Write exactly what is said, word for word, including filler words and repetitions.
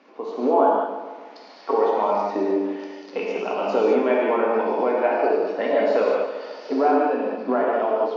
plus one corresponds to eight to eleven. So you might be wondering, well, what exactly is this thing? And so rather than writing L plus